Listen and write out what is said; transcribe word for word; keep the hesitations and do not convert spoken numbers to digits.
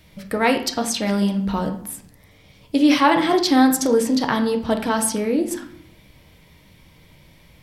Great Australian pods. If you haven't had a chance to listen to our new podcast series,